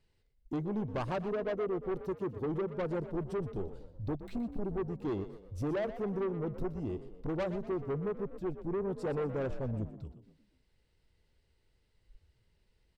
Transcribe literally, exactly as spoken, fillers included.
এগুলি বাহাদুরাবাদের উপর থেকে ভৈরব বাজার পর্যন্ত দক্ষিণ পূর্ব দিকে জেলার কেন্দ্রের মধ্য দিয়ে প্রবাহিত ব্রহ্মপুত্রের পুরনো চ্যানেল দ্বারা সংযুক্ত।